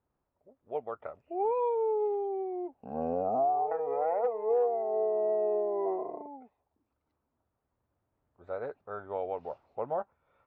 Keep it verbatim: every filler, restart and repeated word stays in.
One more time. Woo! Was that it? Or you want one more? One more?